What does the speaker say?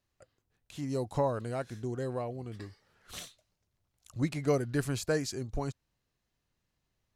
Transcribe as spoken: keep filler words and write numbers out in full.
Keep your car, nigga. I can do whatever I want to do. We can go to different states and point.